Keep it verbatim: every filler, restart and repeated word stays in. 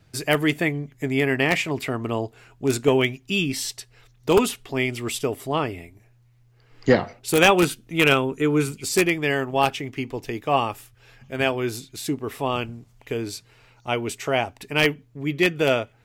Everything in the international terminal was going east. Those planes were still flying. Yeah. So that was, you know, it was sitting there and watching people take off, and that was super fun because I was trapped. And I we did the